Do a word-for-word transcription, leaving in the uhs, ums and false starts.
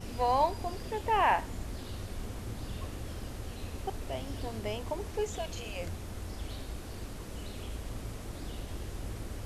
Bom, como que você tá? Tô bem também. Como que foi seu dia?